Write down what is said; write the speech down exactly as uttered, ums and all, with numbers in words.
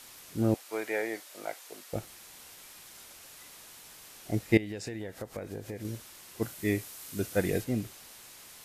No podría vivir con la culpa, aunque ella sería capaz de hacerlo, porque lo estaría haciendo.